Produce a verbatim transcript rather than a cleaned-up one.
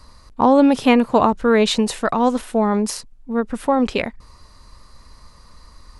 All the mechanical operations for all the forms were performed here.